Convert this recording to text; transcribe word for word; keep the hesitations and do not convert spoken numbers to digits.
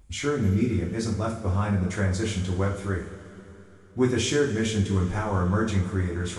ensuring the medium isn't left behind in the transition to Web three. With a shared mission to empower emerging creators